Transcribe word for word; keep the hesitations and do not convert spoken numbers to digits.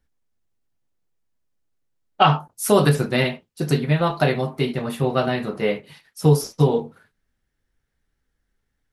あ、そうですね。ちょっと夢ばっかり持っていてもしょうがないので、そうそう。